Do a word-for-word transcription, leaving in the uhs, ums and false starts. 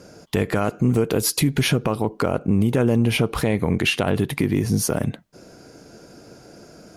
Der Garten wird als typischer Barockgarten niederländischer Prägung gestaltet gewesen sein.